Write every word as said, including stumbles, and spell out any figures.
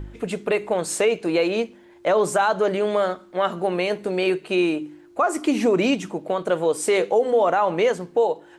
tipo de preconceito, e aí é usado ali uma, um argumento meio que quase que jurídico contra você, ou moral mesmo. Pô,